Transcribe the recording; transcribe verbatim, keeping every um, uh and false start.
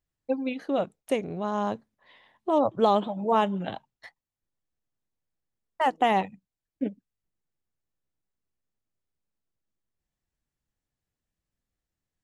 เอ็มวีคือแบบเจ๋งมากเราแบบรอทั้งวันอะแต่แต่